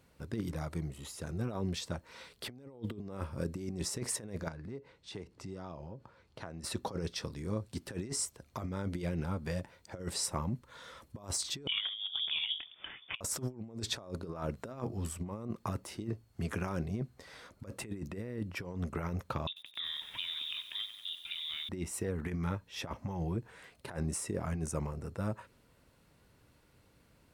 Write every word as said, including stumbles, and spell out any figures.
da ilave müzisyenler almışlar. Kimler olduğuna değinirsek Senegalli Cheikh Diao, kendisi kora çalıyor. Gitarist Amen Viana ve Herve Samp. Basçı Bası vurmalı çalgılarda uzman Atil Migrani. Bateride John Grant Call. ise Rima Şahmaoğlu, kendisi aynı zamanda da